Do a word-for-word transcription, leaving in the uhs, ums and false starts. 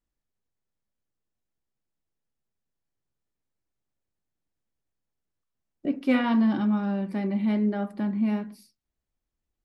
Leg gerne einmal deine Hände auf dein Herz